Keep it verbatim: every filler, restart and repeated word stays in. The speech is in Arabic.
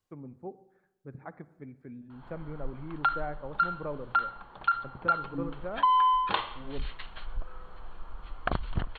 من فوق بتتحكم في في الشامبيون او الهيرو بتاعك او اسمهم براولرز. انت بتلعب البراولر بتاعك و